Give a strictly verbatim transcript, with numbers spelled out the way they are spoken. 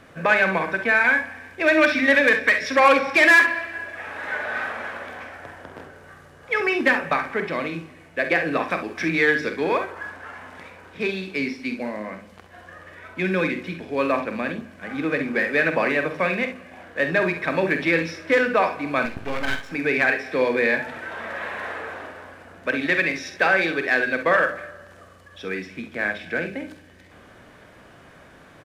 Buy a motor car? You ain't know she living with Fitzroy Skinner? You mean that backer Johnny that got locked up about three years ago? He is the one. You know you take a whole lot of money, and even when he went, anybody never find it. And now he come out of jail, still got the money. Don't ask me where he had it stored where. But he living in style with Eleanor Burke. So is he cash driving?